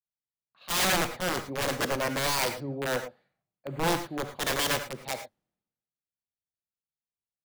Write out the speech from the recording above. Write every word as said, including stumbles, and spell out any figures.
hire an attorney if you want to get an M R I who will agree to what's called a letter of protection.